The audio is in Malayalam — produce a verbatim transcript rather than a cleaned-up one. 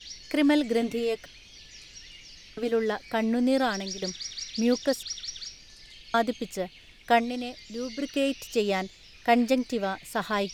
ക്രിമൽ ഗ്രന്ഥിയെ കണ്ണുനീർ ആണെങ്കിലും മ്യൂക്കസ് ഉത്പാദിപ്പിച്ച് കണ്ണിനെ ലൂബ്രിക്കേറ്റ് ചെയ്യാൻ കൺജങ്ക്റ്റിവ സഹായിക്കുന്നു.